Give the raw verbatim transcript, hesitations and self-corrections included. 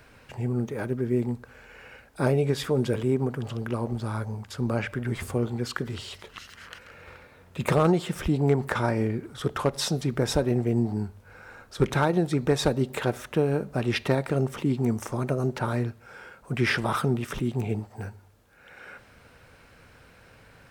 Himmel und Erde bewegen, einiges für unser Leben und unseren Glauben sagen, zum Beispiel durch folgendes Gedicht. Die Kraniche fliegen im Keil, so trotzen sie besser den Winden, so teilen sie besser die Kräfte, weil die Stärkeren fliegen im vorderen Teil und die Schwachen, die fliegen hinten.